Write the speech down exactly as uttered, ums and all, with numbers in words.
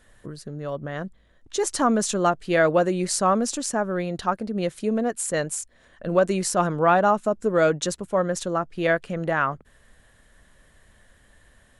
resumed the old man. "Just tell Mister Lapierre whether you saw Mister Savareen talking to me a few minutes since, and whether you saw him ride off up the road just before Mister Lapierre came down."